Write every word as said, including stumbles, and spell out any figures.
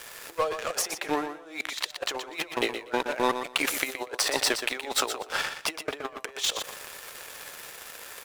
Right, I think can really start to read on you and, and make you feel a sense of guilt or do a bit of my best.